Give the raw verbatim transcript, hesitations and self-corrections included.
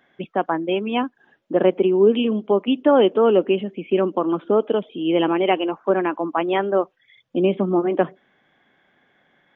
esta pandemia, de retribuirle un poquito de todo lo que ellos hicieron por nosotros y de la manera que nos fueron acompañando en esos momentos